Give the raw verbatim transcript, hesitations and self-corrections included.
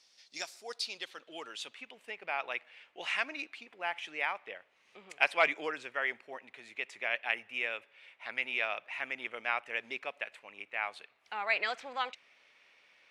You got fourteen different orders. So people think about like, well, how many people actually out there? Mm-hmm. That's why the orders are very important, because you get to get an idea of how many, uh, how many of them out there that make up that twenty-eight thousand. All right, now let's move on.